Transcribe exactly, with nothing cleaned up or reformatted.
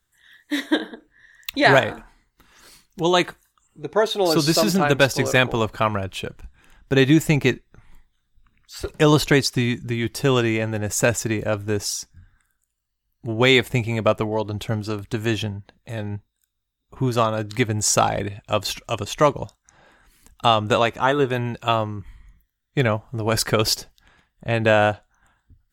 Yeah. Right. Well, like the personal. So is this isn't the best political. example of comradeship, but I do think it so, illustrates the the utility and the necessity of this way of thinking about the world in terms of division and who's on a given side of of a struggle. Um, that like I live in, um, you know, on the West Coast, and uh,